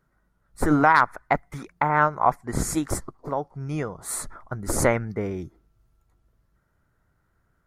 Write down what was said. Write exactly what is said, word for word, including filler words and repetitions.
She left at the end of the six o'clock news on the same day.